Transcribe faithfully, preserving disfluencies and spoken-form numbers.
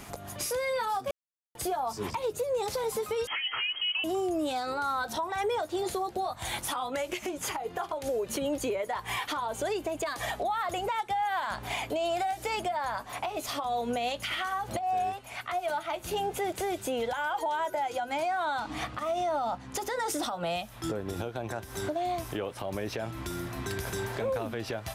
是哦，九，哎，今年算是非一年了，从来没有听说过草莓可以采到母亲节的。好，所以在这样，哇，林大哥，你的这个哎草莓咖啡，哎呦，还亲自自己拉花的，有没有？哎呦，这真的是草莓。对，你喝看看，喝看，有草莓香跟咖啡香。